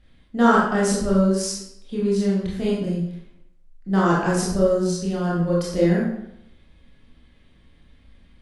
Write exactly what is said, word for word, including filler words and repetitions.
Not, I suppose," he resumed faintly, "not, I suppose, beyond what's there?"